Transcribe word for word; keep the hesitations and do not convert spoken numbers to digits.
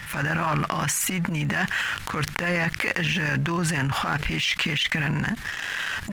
فدرال آ سیدنی ده کرتیک ج دوزن خواه پیش کش کرن.